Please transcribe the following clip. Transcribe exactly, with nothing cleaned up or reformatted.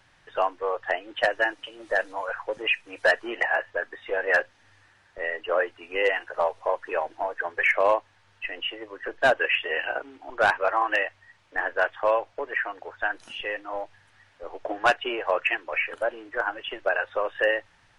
نظام رو تعیین کردن که این در نوع خودش بی‌بدیل هست. در بسیاری از جای دیگه انقلاب‌ها، قیام‌ها، جنبش‌ها چنین چیزی وجود نداشته. اون رهبران نهضت‌ها خودشون گفتن چه نوع حکومتی حاکم باشه، ولی اینجا همه چیز بر اساس